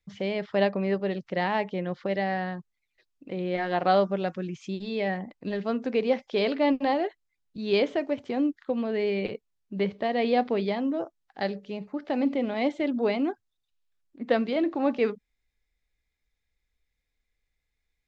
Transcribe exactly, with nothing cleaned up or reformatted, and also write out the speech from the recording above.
no sé, fuera comido por el Kraken o fuera eh, agarrado por la policía. En el fondo tú querías que él ganara y esa cuestión como de, de estar ahí apoyando al que justamente no es el bueno, y también como que